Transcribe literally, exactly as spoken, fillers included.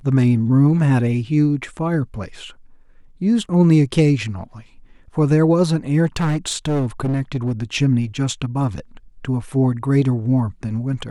The main room had a huge fireplace, used only occasionally, for there was an airtight stove connected with the chimney just above it to afford greater warmth in winter.